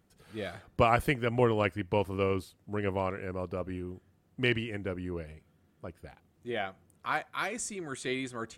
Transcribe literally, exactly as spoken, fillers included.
Yeah. But I think that more than likely both of those, Ring of Honor, M L W, maybe N W A, like that. Yeah. I, I see Mercedes Martinez